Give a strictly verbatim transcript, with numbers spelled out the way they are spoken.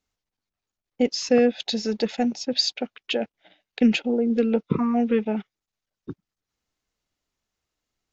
It served as a defensive structure controlling the Loppin River.